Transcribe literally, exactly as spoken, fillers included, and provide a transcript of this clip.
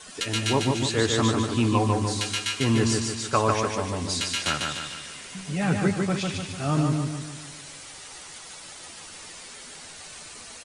And what would you say are some of the key moments in this scholarship moments term? Yeah, great question. Um,